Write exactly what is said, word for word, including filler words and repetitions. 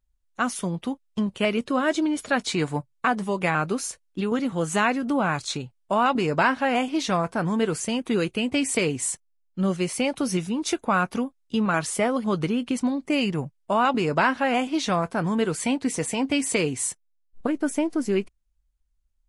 Assunto: Inquérito Administrativo, Advogados, Yuri Rosário Duarte, O A B-R J número cento e oitenta e seis. novecentos e vinte e quatro, e Marcelo Rodrigues Monteiro, O A B-R J número cento e sessenta e seis. oitocentos e oito.